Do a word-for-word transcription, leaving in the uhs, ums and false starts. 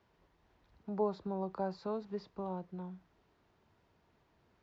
босс молокосос бесплатно